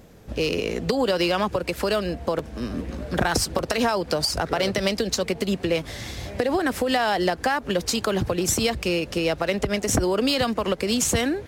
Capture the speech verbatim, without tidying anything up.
Eh, duro, digamos, porque fueron por, por tres autos, claro. Aparentemente un choque triple. Pero bueno, fue la, la C A P, los chicos, las policías que, que aparentemente se durmieron por lo que dicen.